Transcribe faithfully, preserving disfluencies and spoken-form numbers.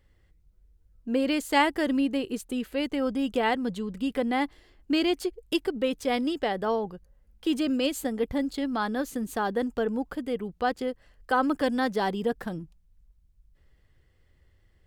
मेरे सैहकर्मी दे इस्तीफे ते ओह्दी गैर मजूदगी कन्नै मेरे च इक बेचैनी पैदा होग की जे में संगठन च मानव संसाधन प्रमुख दे रूपा च कम्म करना जारी रक्खङ।